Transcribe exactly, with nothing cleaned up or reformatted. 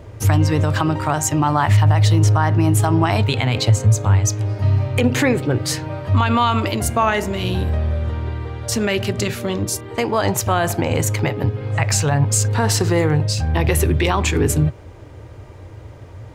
Friends with or come across in my life have actually inspired me in some way. The N H S inspires me. Improvement. My mum inspires me to make a difference. I think what inspires me is commitment. Excellence. Perseverance. I guess it would be altruism.